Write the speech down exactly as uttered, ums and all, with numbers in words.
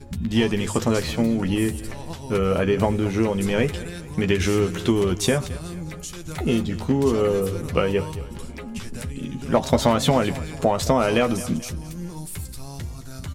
liés à des microtransactions ou liés euh, à des ventes de jeux en numérique, mais des jeux plutôt euh, tiers. Et du coup, euh, bah, y a... leur transformation, elle, pour l'instant, elle a l'air de